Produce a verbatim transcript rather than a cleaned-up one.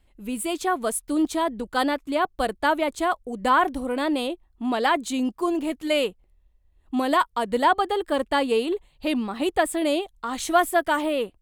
विजेच्या वस्तूंच्या दुकानातल्या परताव्याच्या उदार धोरणाने मला जिंकून घेतले. मला अदलाबदल करता येईल हे माहित असणे आश्वासक आहे.